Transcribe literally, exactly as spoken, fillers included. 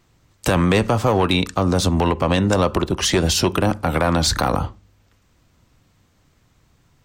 També va afavorir el desenvolupament de la producció de sucre a gran escala.